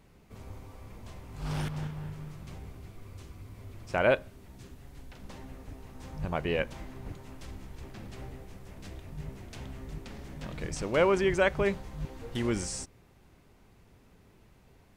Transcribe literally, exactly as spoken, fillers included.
Is that it? That might be it. Okay, so where was he exactly? He was...